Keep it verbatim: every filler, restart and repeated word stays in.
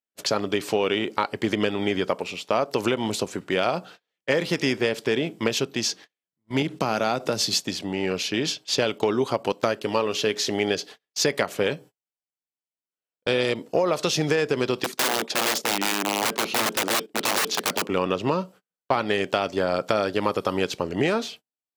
αυξάνονται οι φόροι επειδή μένουν ίδια τα ποσοστά. Το βλέπουμε στο ΦΠΑ. Έρχεται η δεύτερη μέσω της μη παράτασης της μείωσης σε αλκοολούχα ποτά και μάλλον σε έξι μήνες σε καφέ. Ε, όλο αυτό συνδέεται με το ότι φτάνουμε ξανά στην εποχή με το δύο τοις εκατό πλεόνασμα. Πάνε τα, τα γεμάτα ταμεία της πανδημίας.